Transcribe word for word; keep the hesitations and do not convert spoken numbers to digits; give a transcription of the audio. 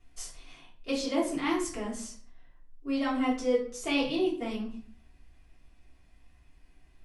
If she doesn't ask us, we don't have to say anything.